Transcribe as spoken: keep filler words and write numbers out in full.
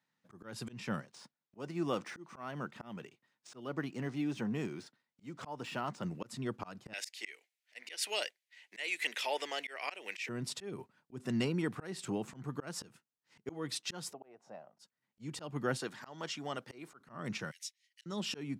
Progressive Insurance. Whether you love true crime or comedy, celebrity interviews or news, you call the shots on what's in your podcast queue. And guess what? Now you can call them on your auto insurance too with the Name Your Price tool from Progressive. It works just the way it sounds. You tell Progressive how much you want to pay for car insurance, and they'll show you